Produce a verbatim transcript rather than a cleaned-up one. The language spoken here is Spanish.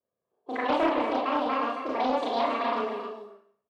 El Congreso reconoció tales demandas y por ello se creó una nueva comisión.